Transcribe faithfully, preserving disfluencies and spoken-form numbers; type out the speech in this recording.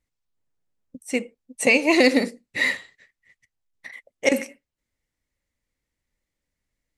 Sí, sí. Es